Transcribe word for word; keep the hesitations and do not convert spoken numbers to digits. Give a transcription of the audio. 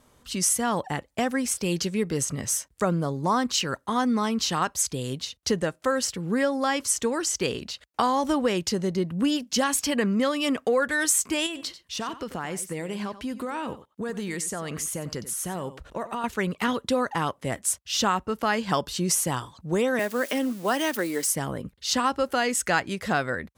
you sell at every stage of your business, from the launch your online shop stage to the first real-life store stage, all the way to the did we just hit a million orders stage. Shopify's there to help you grow. Whether you're selling scented soap or offering outdoor outfits, Shopify helps you sell. Wherever and whatever you're selling, Shopify's got you covered.